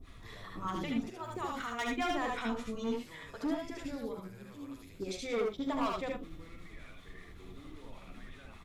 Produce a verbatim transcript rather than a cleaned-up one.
啊，就一定要叫他，一定要给他传福音。我觉得就是我们也是知道这。